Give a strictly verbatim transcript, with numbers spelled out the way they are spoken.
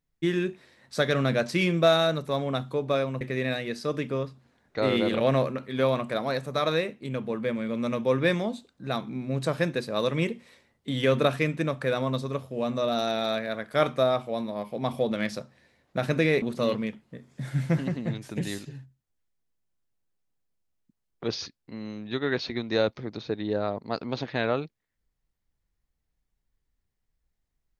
sacar una cachimba, nos tomamos unas copas, unos que tienen ahí exóticos. Claro, Y claro. luego, no- no- y luego nos quedamos ahí hasta tarde y nos volvemos. Y cuando nos volvemos, la, mucha gente se va a dormir y otra gente nos quedamos nosotros jugando a, la- a las cartas, jugando a ju- más juegos de mesa. La gente que gusta Mm. dormir. Entendible. Pues mm, yo creo que sí que un día perfecto sería, más, más en general,